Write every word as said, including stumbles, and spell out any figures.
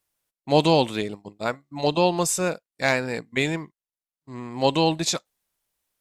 Moda oldu diyelim bunlar. Moda olması yani benim mm, moda olduğu için